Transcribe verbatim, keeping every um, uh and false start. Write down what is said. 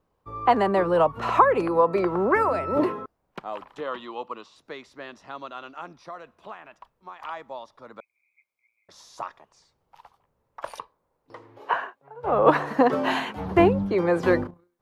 And then their little party will be ruined. How dare you open a spaceman's helmet on an uncharted planet? My eyeballs could have been sockets. Oh, thank you, Mister